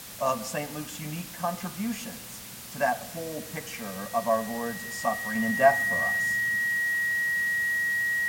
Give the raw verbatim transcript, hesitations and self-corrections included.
of Saint Luke's unique contributions to that whole picture of our Lord's suffering and death for us.